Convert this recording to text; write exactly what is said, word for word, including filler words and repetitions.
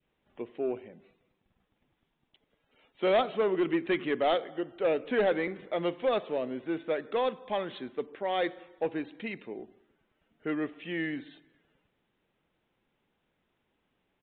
before him. So that's what we're going to be thinking about. Uh, two headings, and the first one is this, that God punishes the pride of his people who refuse